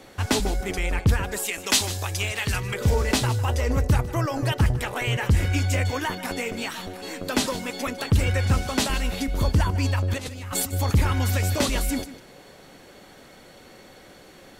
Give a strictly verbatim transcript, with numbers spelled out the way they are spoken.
Como primera clave siendo compañera en la mejor etapa de nuestra prolongada carrera. Y llegó la academia, dándome cuenta que de tanto andar en hip hop la vida premia. Forjamos la historia sin